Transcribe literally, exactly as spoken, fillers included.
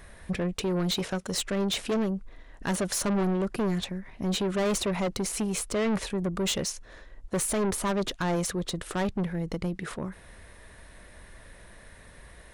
or two when she felt a strange feeling, as of someone looking at her, and she raised her head to see, staring through the bushes, the same savage eyes which had frightened her the day before.